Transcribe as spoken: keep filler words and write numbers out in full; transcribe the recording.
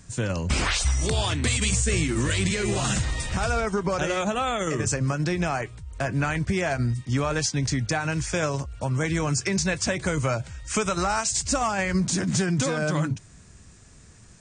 Phil. One B B C Radio One. Hello, everybody. Hello, hello. It is a Monday night at nine p m You are listening to Dan and Phil on Radio One's Internet Takeover for the last time. Dun, dun, dun. Dun, dun.